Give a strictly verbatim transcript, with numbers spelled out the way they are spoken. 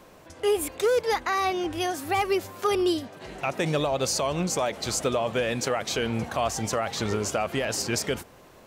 It's good and it was very funny. I think a lot of the songs, like just a lot of the interaction, cast interactions and stuff, yes, it's good.